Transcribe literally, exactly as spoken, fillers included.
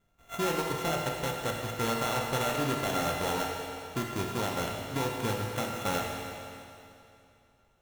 Tietysti saattaa podcastissa, joka ottaa ylipäätään tuolla pitkin Suomen julkioita katsoja.